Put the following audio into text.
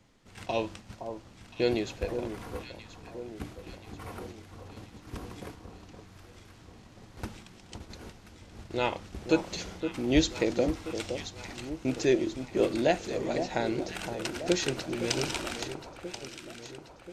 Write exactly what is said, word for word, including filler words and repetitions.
of of your newspaper. Your newspaper. Your newspaper. Your newspaper. Now, put the newspaper into your left or right hand, push into the middle.